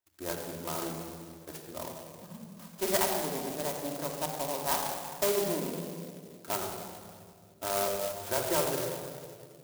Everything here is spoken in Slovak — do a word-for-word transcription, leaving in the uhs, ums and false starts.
piatich malých festivaloch. Čiže ako bude vyzerať Dniprovská Pohoda? päť dní. Áno. Zatiaľ